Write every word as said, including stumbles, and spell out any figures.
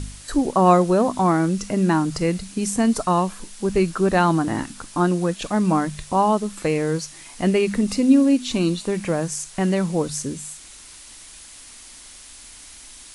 who are well armed and mounted, he sent off with a good almanac, on which are marked all the fairs, and they continually changed their dress and their horses.